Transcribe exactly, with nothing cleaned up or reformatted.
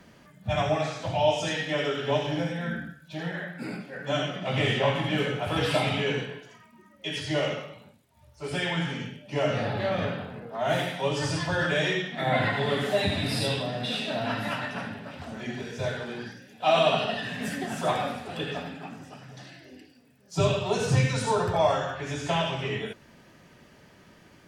And I want us to all say it together. Y'all do that here? Jerry? No? Okay, y'all can do it. I think you can do it. It's go. So say it with me. Go. Go. All right, close us in prayer, Dave. All right, Lord, thank you so much. Uh, I think that's sacrilegious. Uh, so let's take this word apart because it's complicated.